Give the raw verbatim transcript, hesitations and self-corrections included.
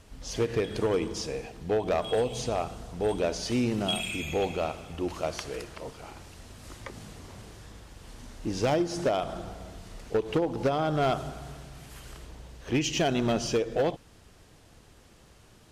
Svete Trojice, Boga Oca, Boga Sina i Boga Duha Svetoga. I zaista od tog dana hrišćanima se